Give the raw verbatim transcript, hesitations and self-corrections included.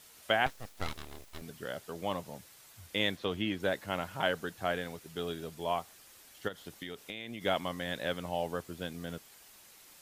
faster in the draft, or one of them. And so he is that kind of hybrid tight end with the ability to block, stretch the field. And you got my man Evan Hall representing Minnesota.